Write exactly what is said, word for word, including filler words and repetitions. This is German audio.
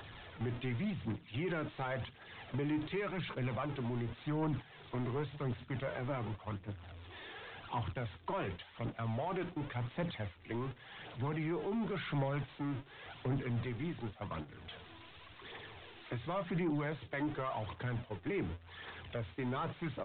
mit Devisen jederzeit militärisch relevante Munition und Rüstungsgüter erwerben konnte. Auch das Gold von ermordeten K Z-Häftlingen wurde hier umgeschmolzen und in Devisen verwandelt. Es war für die U S-Banker auch kein Problem, dass die Nazis